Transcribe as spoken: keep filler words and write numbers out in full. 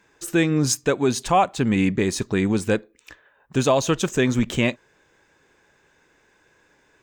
things that was taught to me basically was that there's all sorts of things we can't